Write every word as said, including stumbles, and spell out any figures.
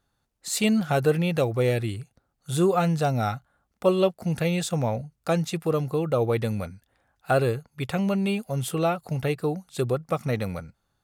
चीन हादोरनि दावबायारि जुआनजांआ पल्लव खुंथायनि समाव कान्चीपुरमखौ दावबायदोंमोन आरो बिथांमोननि अनसुला खुंथायखौ जोबोद बाख्नायदोंमोन।